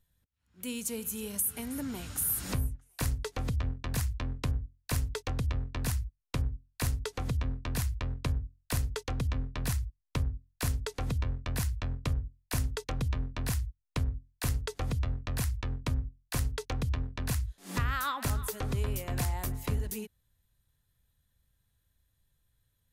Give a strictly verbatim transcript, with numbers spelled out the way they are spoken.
D J Diaz in the mix. I want to live and feel the beat.